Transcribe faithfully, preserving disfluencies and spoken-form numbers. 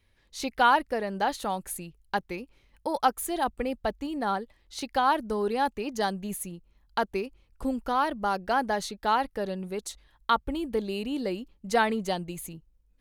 ਸ਼ਿਕਾਰ ਕਰਨ ਦਾ ਸ਼ੌਕ ਸੀ ਅਤੇ ਉਹ ਅਕਸਰ ਆਪਣੇ ਪਤੀ ਨਾਲ ਸ਼ਿਕਾਰ ਦੌਰਿਆਂ 'ਤੇ ਜਾਂਦੀ ਸੀ ਅਤੇ ਖੂੰਖਾਰ ਬਾਘਾਂ ਦਾ ਸ਼ਿਕਾਰ ਕਰਨ ਵਿੱਚ ਆਪਣੀ ਦਲੇਰੀ ਲਈ ਜਾਣੀ ਜਾਂਦੀ ਸੀ।